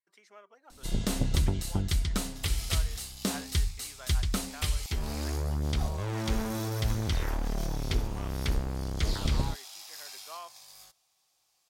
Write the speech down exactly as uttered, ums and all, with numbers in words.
teach him how to play golf. So when he wanted to teach him, he started out of this, he was like, I teach Callaway. I was already teaching her the golf.